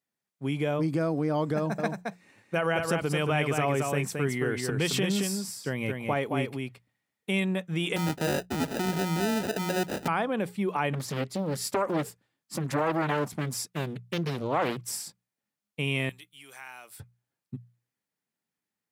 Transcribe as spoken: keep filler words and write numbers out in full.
We go. We go. We all go. That wraps, that wraps up the mailbag. As always, thanks, thanks for your, your submissions, submissions during a during quiet, a quiet week. week. In the, in the time and a few items to it. We'll start with some driver announcements in Indy Lights. And you have